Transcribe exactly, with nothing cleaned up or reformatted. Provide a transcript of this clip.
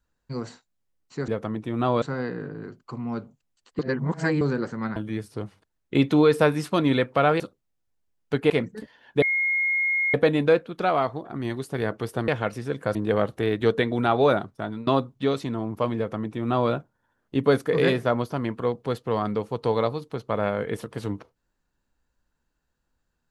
amigos. Sí, o Ya también tiene una boda. sea, eh, como hermosos amigos de la semana. Listo. ¿Y tú estás disponible para viajar? Porque ¿qué? De- dependiendo de tu trabajo, a mí me gustaría pues también viajar si es el caso, en llevarte, yo tengo una boda, o sea, no yo, sino un familiar también tiene una boda. Y pues que, eh, Ok. estamos también pro- pues probando fotógrafos pues para eso que es un